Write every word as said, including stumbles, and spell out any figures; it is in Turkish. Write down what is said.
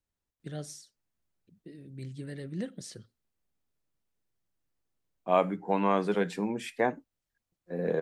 Biraz e, bilgi verebilir misin? Abi konu hazır açılmışken e,